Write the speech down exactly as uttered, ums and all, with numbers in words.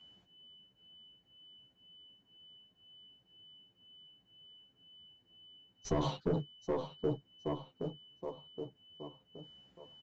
صح صح صح صح صح صح صح صح